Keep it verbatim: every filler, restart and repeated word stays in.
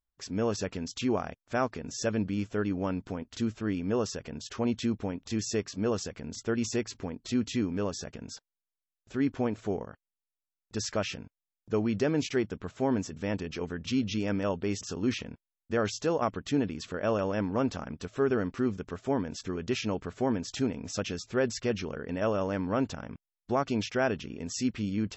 milliseconds T U I, Falcon seven B thirty-one point two three milliseconds twenty-two point two six milliseconds thirty-six point two two milliseconds. three point four. Discussion. Though we demonstrate the performance advantage over G G M L-based solution, there are still opportunities for L L M runtime to further improve the performance through additional performance tuning such as thread scheduler in L L M runtime, blocking strategy in C P U